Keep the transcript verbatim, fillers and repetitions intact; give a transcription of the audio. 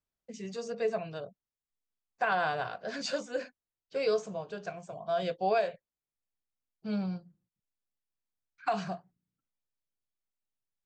其实就是非常的大啦啦的，就是就有什么就讲什么，然后也不会，嗯，哈哈，